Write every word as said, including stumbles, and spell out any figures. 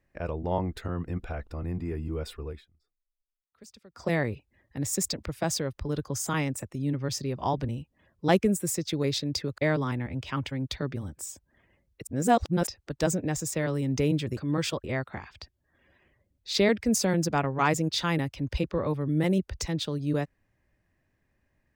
at a long-term impact on India U S relations. Christopher Clary, an assistant professor of political science at the University of Albany, likens the situation to an airliner encountering turbulence. It's not, but doesn't necessarily endanger the commercial aircraft. Shared concerns about a rising China can paper over many potential U S